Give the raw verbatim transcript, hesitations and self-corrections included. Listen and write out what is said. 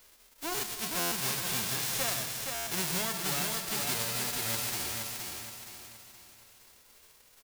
It is more blessed to give than to receive.